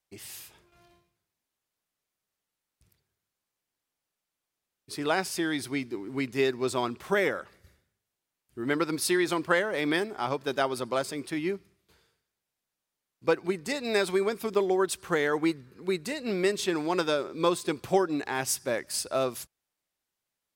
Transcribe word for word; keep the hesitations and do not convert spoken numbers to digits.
faith. You see, last series we we did was on prayer. Remember the series on prayer? Amen. I hope that that was a blessing to you. But we didn't, as we went through the Lord's Prayer, we we didn't mention one of the most important aspects of